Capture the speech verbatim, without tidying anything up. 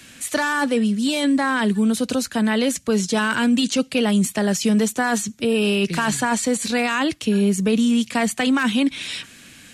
de vivienda, algunos otros canales pues ya han dicho que la instalación de estas eh, casas es real, que es verídica esta imagen,